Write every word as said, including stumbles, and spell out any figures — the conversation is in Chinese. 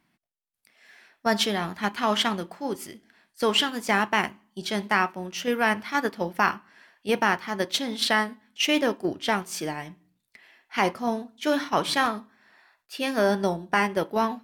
万次郎他套上的裤子，走上了甲板，一阵大风吹乱他的头发，也把他的衬衫吹得鼓胀起来。海空就好像天鹅绒般的光